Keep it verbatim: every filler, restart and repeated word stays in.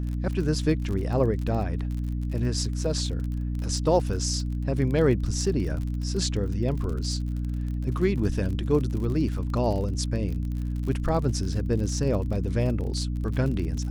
After this victory Alaric died, and his successor, Astolphus, having married Placidia, sister of the emperors, agreed with them to go to the relief of Gaul and Spain, which provinces had been assailed by the Vandals, Burgundians,